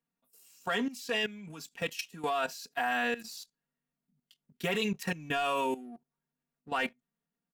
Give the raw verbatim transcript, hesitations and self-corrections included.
FriendSim was pitched to us as getting to know, like,